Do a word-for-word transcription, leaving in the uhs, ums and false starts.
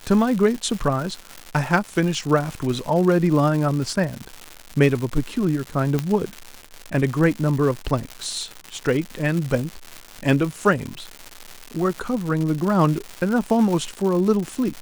To my great surprise, a half-finished raft was already lying on the sand, made of a peculiar kind of wood, and a great number of planks, straight and bent, and of frames, were covering the ground enough almost for a little fleet.